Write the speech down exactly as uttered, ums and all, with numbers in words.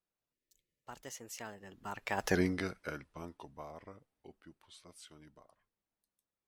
Parte essenziale del bar catering è il banco bar o più postazioni bar.